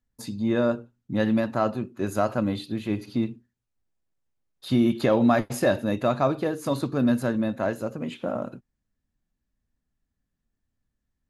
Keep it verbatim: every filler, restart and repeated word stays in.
conseguia me alimentar do- exatamente do jeito que, que, que é o mais certo, né? Então acaba que são suplementos alimentares exatamente para